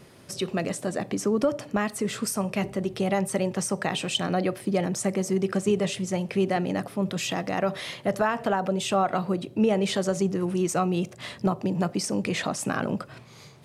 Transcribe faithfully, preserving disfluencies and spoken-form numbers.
Osztjuk meg ezt az epizódot. március huszonkettedikén rendszerint a szokásosnál nagyobb figyelem szegeződik az édesvízeink védelmének fontosságára, illetve általában is arra, hogy milyen is az az idővíz, amit nap mint nap iszunk és használunk.